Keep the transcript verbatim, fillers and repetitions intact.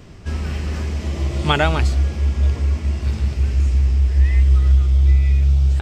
Mana mas?